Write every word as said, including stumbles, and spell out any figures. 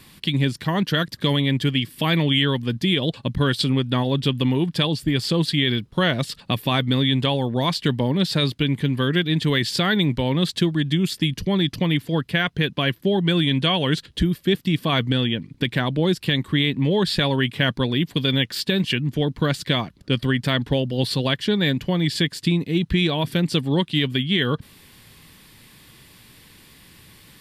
making his contract going into the final year of the deal. A person with knowledge of the move tells the Associated Press a five million dollars roster bonus has been converted into a signing bonus to reduce the twenty twenty-four cap hit by four million dollars to fifty-five million dollars. The Cowboys can create more salary cap relief with an extension for Prescott. The three-time Pro Bowl selection and twenty sixteen A P Offensive Rookie of the Year